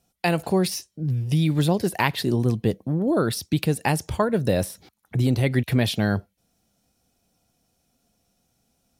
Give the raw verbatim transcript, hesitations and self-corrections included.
And of course, the result is actually a little bit worse because as part of this, the integrity commissioner